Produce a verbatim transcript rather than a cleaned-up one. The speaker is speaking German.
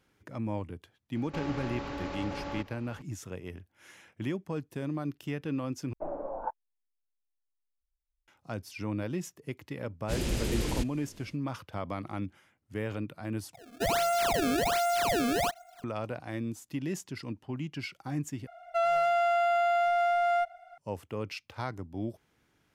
ermordet. Die Mutter überlebte, ging später nach Israel. Leopold Thürmann kehrte neunzehnhundert. Als Journalist eckte er bald bei den kommunistischen Machthabern an, während eines ein stilistisch und politisch einzig auf Deutsch Tagebuch